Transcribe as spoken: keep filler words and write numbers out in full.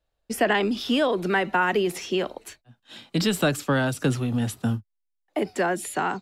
She said, I'm healed. My body is healed. It just sucks for us because we miss them. It does suck.